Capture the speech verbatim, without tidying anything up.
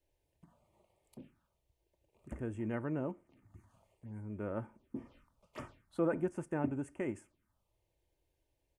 because you never know. And uh, so that gets us down to this case.